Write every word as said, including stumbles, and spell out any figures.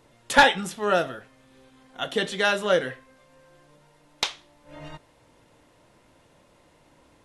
Titans forever. I'll catch you guys later.